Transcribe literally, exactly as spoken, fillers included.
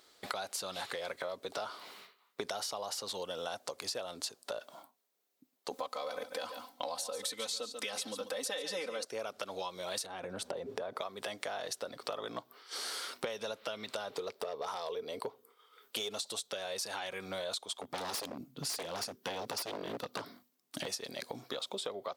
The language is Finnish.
että se on ehkä järkevää pitää, pitää salassa suunnilleen. Et toki siellä nyt sitten tupakaverit ja omassa yksikössä ties, mutta ei se, ei se hirveästi herättänyt huomioon, ei se häirinyt sitä intiaikaan mitenkään, ei sitä niin kuin tarvinnut peitellä tai mitään, että yllättävän vähän oli niin kuin kiinnostusta ja ei se häirinnyt, ja joskus kun pelasin siellä sitten iltaisin, niin tota, ei siinä niin kuin, joskus joku